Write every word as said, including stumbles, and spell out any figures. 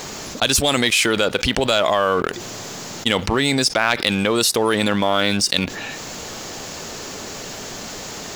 I just want to make sure that the people that are, you know, bringing this back and know the story in their minds and